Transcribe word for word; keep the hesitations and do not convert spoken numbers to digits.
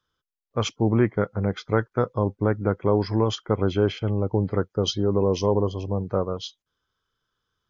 Es publica en extracte el plec de clàusules que regeixen la contractació de les obres esmentades.